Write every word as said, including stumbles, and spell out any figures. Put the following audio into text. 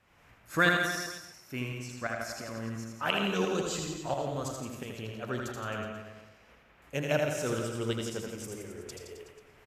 Friends, fiends, rapscallions, I know what you all must be thinking every time an episode is released of Easily Irritated.